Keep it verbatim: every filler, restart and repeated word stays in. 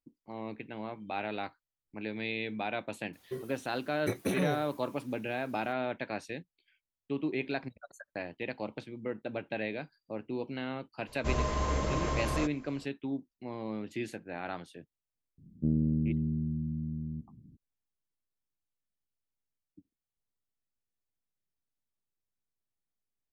अ, कितना हुआ, बारह लाख। मतलब में बारह परसेंट, अगर साल का तेरा कॉर्पस बढ़ रहा है बारह टका से, तो तू एक लाख निकाल सकता है, तेरा कॉर्पस भी बढ़ता बढ़ता रहेगा और तू अपना खर्चा भी, मतलब में पैसिव इनकम से तू अ, जी सकता है आराम से।